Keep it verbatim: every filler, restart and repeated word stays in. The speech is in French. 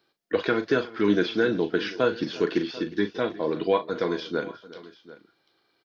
Leur caractère plurinational n'empêche pas qu'ils soient qualifiés d'États par le droit international.